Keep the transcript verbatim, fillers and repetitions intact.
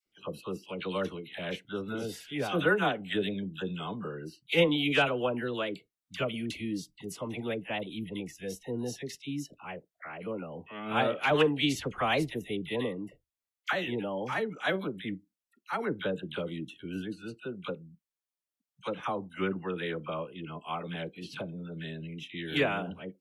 It's like a largely cash business. Yeah. So they're not getting the numbers. And you got to wonder, like, W two's, did something like that even exist in the sixties? I I don't know. Uh, I, I wouldn't be surprised if they didn't. I, you know, I, I would be, I would bet that W two's existed, but, but how good were they about, you know, automatically sending them in each year? Yeah. Like,